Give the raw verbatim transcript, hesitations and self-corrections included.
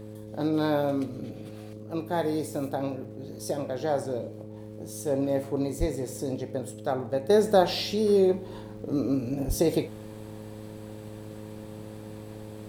în, în care ei sunt, se angajează să ne furnizeze sânge pentru Spitalul Bethesda și să efectueze